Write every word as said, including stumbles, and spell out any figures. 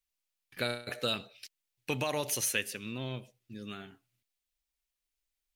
как-то побороться с этим, но не знаю.